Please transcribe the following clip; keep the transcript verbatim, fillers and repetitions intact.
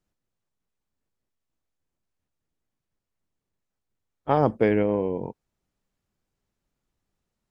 Ah, pero